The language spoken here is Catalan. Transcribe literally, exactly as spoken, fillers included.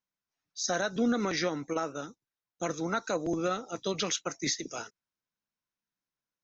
Serà d'una major amplada per donar cabuda a tots els participants.